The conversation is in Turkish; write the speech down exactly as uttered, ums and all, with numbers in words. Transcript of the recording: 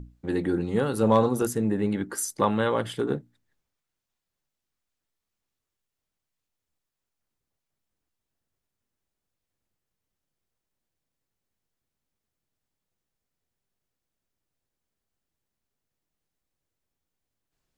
gibi de görünüyor. Zamanımız da senin dediğin gibi kısıtlanmaya başladı.